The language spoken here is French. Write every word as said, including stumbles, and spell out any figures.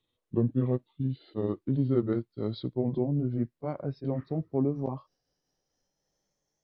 L'impératrice euh, Élisabeth, euh, cependant, ne vit pas assez longtemps pour le voir.